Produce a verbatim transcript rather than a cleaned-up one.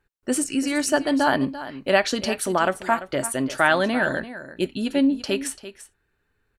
This is easier said than done. It actually takes a lot of practice and trial and error. It even takes